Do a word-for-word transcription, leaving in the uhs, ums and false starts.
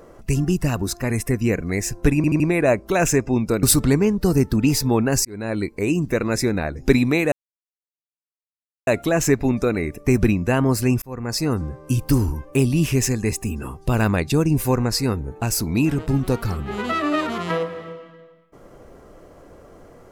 te invita a buscar este viernes Primera Clase punto net, tu suplemento de turismo nacional e internacional. Primera Clase punto net. Te brindamos la información y tú eliges el destino. Para mayor información, asumir punto com.